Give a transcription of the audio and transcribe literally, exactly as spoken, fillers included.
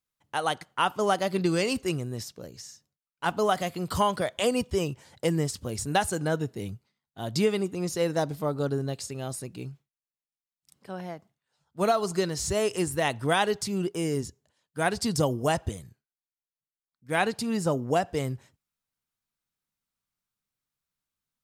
I, like, I feel like I can do anything in this place. I feel like I can conquer anything in this place. And that's another thing. Uh, do you have anything to say to that before I go to the next thing I was thinking? Go ahead. What I was going to say is that gratitude is, gratitude's a weapon. Gratitude is a weapon